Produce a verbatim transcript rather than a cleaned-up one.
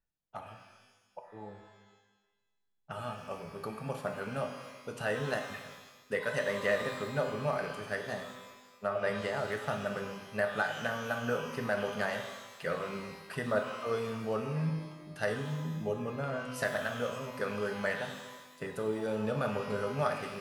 Ờ. Ồ. Ờ, ừ, cũng cũng có một phần hướng nội. Tôi thấy là để có thể đánh giá được hướng nội, hướng ngoại thì tôi thấy là nó đánh giá ở cái phần là mình nạp lại năng năng lượng khi mà một ngày á, kiểu, khi mà tôi muốn thấy muốn muốn, ơ, sạc lại năng lượng, kiểu, người mệt á, thì tôi, ơ nếu mà một người hướng ngoại thì